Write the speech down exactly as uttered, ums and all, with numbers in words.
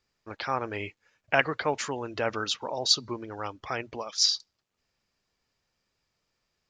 economy, agricultural endeavors were also booming around Pine Bluffs.